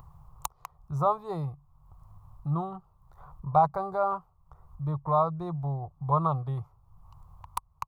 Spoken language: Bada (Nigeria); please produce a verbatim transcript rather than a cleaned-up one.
Janvier num bakanga be kula be bo bonande.